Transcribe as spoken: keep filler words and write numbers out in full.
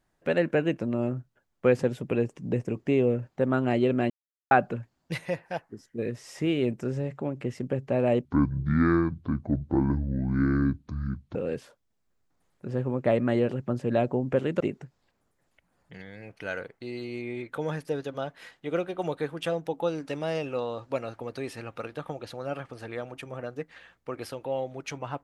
Pero el perrito no puede ser súper dest- destructivo. Este man ayer me dañó el gato. Este, sí, entonces es como que siempre estar ahí pendiente, comprarle juguetes y todo eso. Entonces como que hay mayor responsabilidad con un perrito. Mm, claro. ¿Y cómo es este tema? Yo creo que como que he escuchado un poco el tema de los, bueno, como tú dices, los perritos como que son una responsabilidad mucho más grande porque son como mucho más